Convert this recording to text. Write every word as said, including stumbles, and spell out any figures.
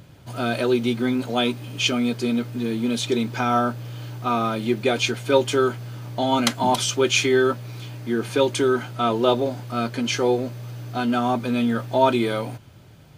uh, L E D green light showing that the, the unit's getting power. Uh, you've got your filter on and off switch here, your filter uh, level uh, control uh, knob, and then your audio